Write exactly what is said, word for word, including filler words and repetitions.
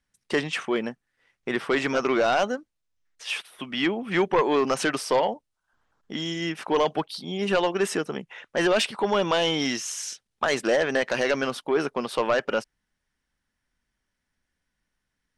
que a gente foi, né? Ele foi de madrugada, subiu, viu o nascer do sol e ficou lá um pouquinho e já logo desceu também. Mas eu acho que como é mais, mais leve, né? Carrega menos coisa quando só vai pra...